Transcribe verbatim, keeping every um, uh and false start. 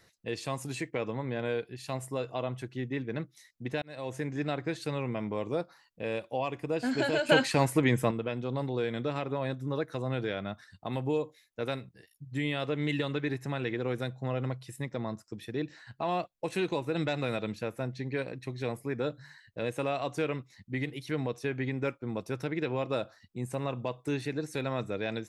E, şansı düşük bir adamım. Yani şansla aram çok iyi değil benim. Bir tane o senin dediğin arkadaş tanırım ben bu arada. E, o arkadaş mesela çok şanslı bir insandı. Bence ondan dolayı oynuyordu. Harbiden oynadığında da kazanıyordu yani. Ama bu zaten dünyada milyonda bir ihtimalle gelir. O yüzden kumar oynamak kesinlikle mantıklı bir şey değil. Ama o çocuk olsaydım ben de oynarım şahsen. Çünkü çok şanslıydı. E, mesela atıyorum bir gün iki bin batıyor, bir gün dört bin batıyor. Tabii ki de bu arada insanlar battığı şeyleri söylemezler. Yani